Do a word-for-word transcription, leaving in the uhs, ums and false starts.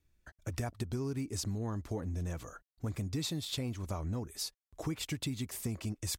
Adaptability is more important than ever. When conditions change without notice, quick strategic thinking is